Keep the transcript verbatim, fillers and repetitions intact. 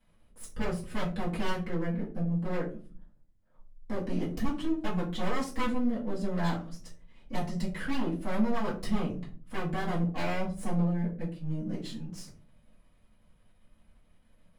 post-facto character rendered them abortive. But the attention of a jealous government was aroused, and a decree finally obtained forbidding all similar accumulations.